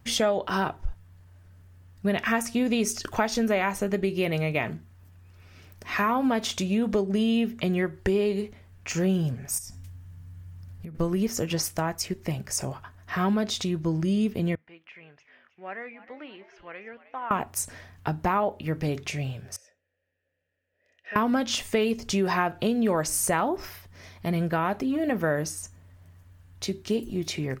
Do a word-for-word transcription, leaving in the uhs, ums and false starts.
show up? I'm going to ask you these questions I asked at the beginning again. How much do you believe in your big dreams? Your beliefs are just thoughts you think. So how much do you believe in your big dreams? What are your beliefs? What are your thoughts about your big dreams? How much faith do you have in yourself and in God, the universe, to get you to your